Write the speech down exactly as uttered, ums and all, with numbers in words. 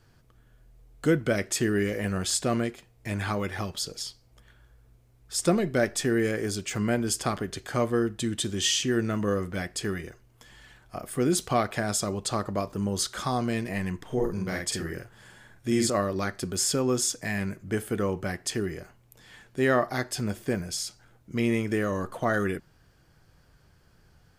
Good bacteria in our stomach and how it helps us. Stomach bacteria is a tremendous topic to cover due to the sheer number of bacteria. Uh, for this podcast, I will talk about the most common and important bacteria. These are Lactobacillus and Bifidobacteria. They are actinothenous, meaning they are acquired at